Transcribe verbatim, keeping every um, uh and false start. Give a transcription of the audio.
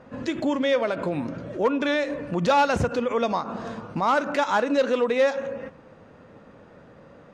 கூர்மையை வளர்க்கும். ஒன்று முஜாலசத்துல் உலமா, மார்க்க அறிஞர்களுடைய